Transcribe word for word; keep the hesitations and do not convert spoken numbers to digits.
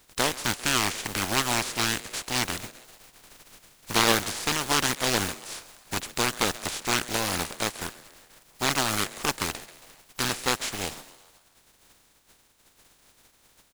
Doubts or fears should be rigorously excluded. There are disintegrating elements which break up the straight line of effort, rendering it crooked, ineffectual.